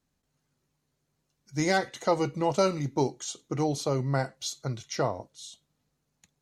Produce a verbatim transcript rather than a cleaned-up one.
The Act covered not only books but also maps and charts.